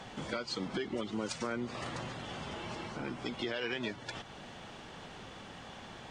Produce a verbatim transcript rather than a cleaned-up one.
Got some big ones, my friend. I didn't think you had it in you.